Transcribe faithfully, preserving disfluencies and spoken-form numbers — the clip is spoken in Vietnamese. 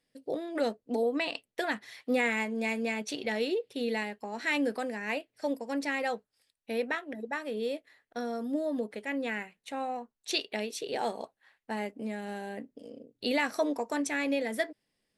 Cũng được bố mẹ tức là nhà nhà nhà chị đấy thì là có hai người con gái, không có con trai đâu. Thế bác đấy bác ấy, ờ, mua một cái căn nhà cho chị đấy chị ở và, ờ, ừm, ý là không có con trai nên là rất